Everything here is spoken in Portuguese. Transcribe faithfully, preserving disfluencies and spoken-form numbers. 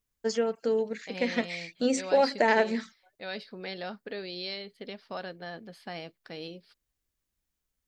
de outubro fica É, eu acho insuportável. que eu acho que o melhor para eu ir é- seria fora da, dessa época aí.